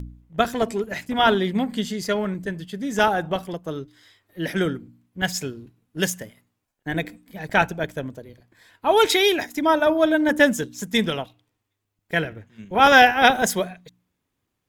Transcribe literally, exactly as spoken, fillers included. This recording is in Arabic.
بخلط الاحتمال اللي ممكن شيء يسوون نينتندو كذي زائد بخلط الحلول نفس اللسته يعني انا كاتب اكثر من طريقه. اول شيء الاحتمال الاول انه تنزل ستين دولار كلعبه وهذا اسوأ